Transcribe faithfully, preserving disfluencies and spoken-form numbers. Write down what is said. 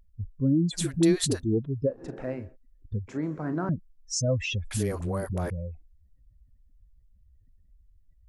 brains it's reduced a doable debt to pay. To dream by night, sell shift field work by day.